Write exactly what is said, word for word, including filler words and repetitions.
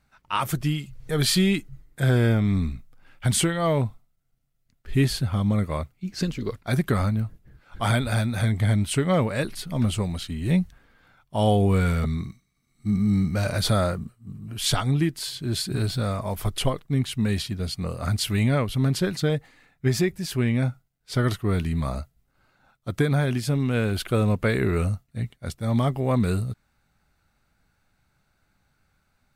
Ah, fordi, jeg vil sige, øh, han synger jo pissehammerende godt. Helt sindssygt godt. Ej, det gør han jo. Og han, han, han, han synger jo alt, om man så må sige, ikke? Og øh, altså sangligt altså, og fortolkningsmæssigt og sådan noget. Og han svinger jo, som han selv sagde, hvis ikke det svinger, så kan det sgu være lige meget. Og den har jeg ligesom øh, skrevet mig bag øret, ikke? Altså, den var meget god at med.